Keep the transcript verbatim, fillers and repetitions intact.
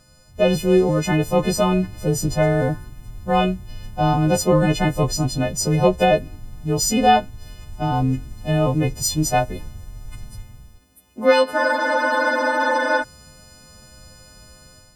That is really what we're trying to focus on for this entire run. Um, and that's what we're going to try and focus on tonight. So we hope that you'll see that, um, and it'll make the students happy. Grow